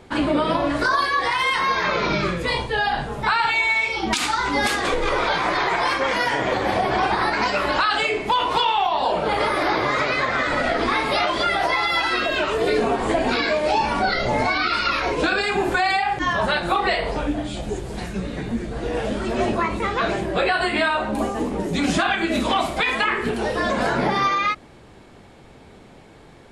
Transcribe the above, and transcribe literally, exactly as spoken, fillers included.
On commence. Harry Potter. Je vais vous faire dans un gobelet. Regardez bien, du jamais vu du grand spectacle.